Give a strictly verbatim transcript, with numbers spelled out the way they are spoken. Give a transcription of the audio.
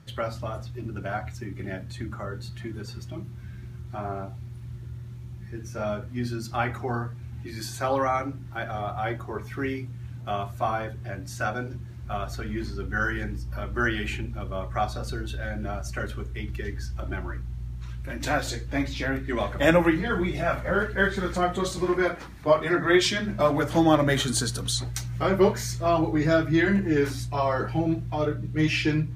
express slots into the back, so you can add two cards to the system. Uh, it uh, uses iCore, uses Celeron, uh, iCore three, uh, five, and seven. Uh, so it uses a, variant, a variation of uh, processors and uh, starts with eight gigs of memory. Fantastic. Thanks, Jerry. You're welcome. And over here we have Eric. Eric's going to talk to us a little bit about integration uh, with home automation systems. Hi, folks. Uh, what we have here is our home automation